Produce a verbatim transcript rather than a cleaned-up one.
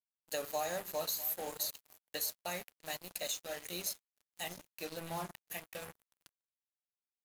The wire was forced despite many casualties and Guillemot entered.